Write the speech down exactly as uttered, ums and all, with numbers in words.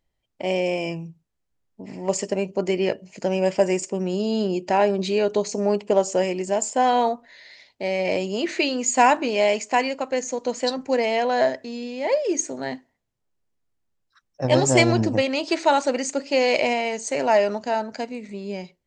É, você também poderia, também vai fazer isso por mim e tal. E um dia eu torço muito pela sua realização. É, e enfim, sabe? É, estaria com a pessoa torcendo por ela e é isso, né? É Eu não sei verdade, muito amiga. bem nem o que falar sobre isso, porque, é, sei lá, eu nunca, nunca vivi. É.